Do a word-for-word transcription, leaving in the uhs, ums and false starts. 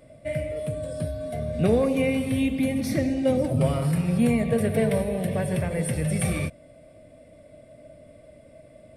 诺言已变成了谎言。多谢飞鸿发射到了十个机器。